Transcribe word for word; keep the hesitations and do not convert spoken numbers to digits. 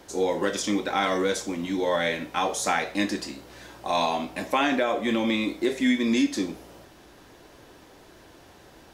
or registering with the I R S when you are an outside entity, um, and find out, you know what I mean, if you even need to